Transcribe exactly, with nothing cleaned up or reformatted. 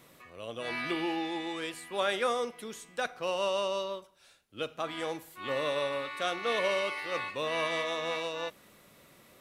Rendons-nous et soyons tous d'accord, le pavillon flotte à notre bord.